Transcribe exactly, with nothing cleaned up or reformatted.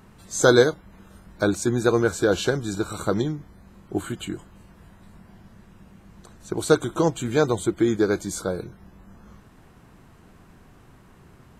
salaire, elle s'est mise à remercier Hachem, disent les Chachamim, au futur. C'est pour ça que quand tu viens dans ce pays d'Eretz Israël,